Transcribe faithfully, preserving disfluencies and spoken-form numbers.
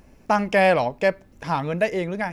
ตังแกเหรอแกหาเงินได้เองหรือไง